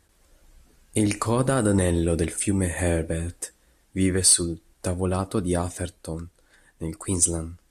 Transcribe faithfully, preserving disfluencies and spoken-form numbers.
Il coda ad anello del fiume Herbert vive sul tavolato di Atherton, nel Queensland.